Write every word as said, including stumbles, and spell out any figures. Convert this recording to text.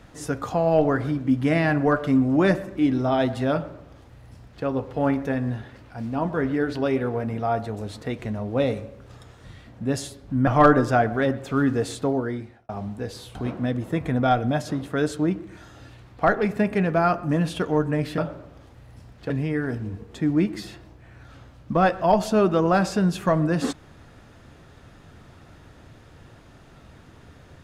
It's a call where he began working with Elijah till the point then a number of years later when Elijah was taken away. This hard as I read through this story um, this week, maybe thinking about a message for this week, partly thinking about minister ordination here in two weeks, but also the lessons from this